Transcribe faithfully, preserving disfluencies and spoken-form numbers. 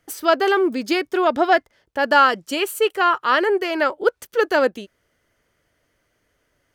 स्वदलं विजेतृ अभवत् तदा जेस्सिका आनन्देन उत्प्लुतवती।